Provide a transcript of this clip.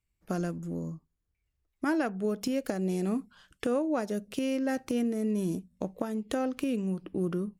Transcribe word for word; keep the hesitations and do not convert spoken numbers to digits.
pa labwor ma labwor tye ka nino to owaco ki latine ni okwany tol ki ingut udu